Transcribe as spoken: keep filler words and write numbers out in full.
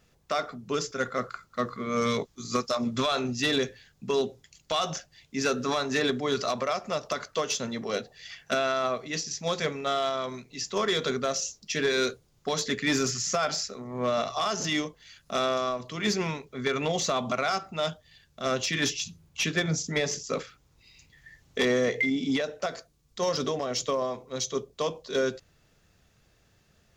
так быстро, как, как э, за там два недели был пад, и за два недели будет обратно, так точно не будет. Э, если смотрим на историю, тогда через, после кризиса SARS в Азию э, туризм вернулся обратно э, через четырнадцать месяцев. Э, и я так тоже думаю, что, что тот... Э,